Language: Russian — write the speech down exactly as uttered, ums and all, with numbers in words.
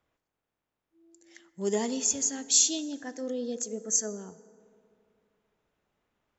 Удали все сообщения, которые я тебе посылал.